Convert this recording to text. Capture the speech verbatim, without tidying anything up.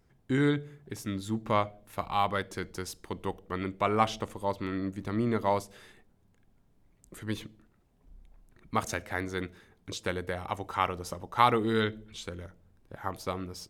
Öl ist ein super verarbeitetes Produkt. Man nimmt Ballaststoffe raus, man nimmt Vitamine raus. Für mich macht es halt keinen Sinn, anstelle der Avocado das Avocadoöl, anstelle der Hanfsamen das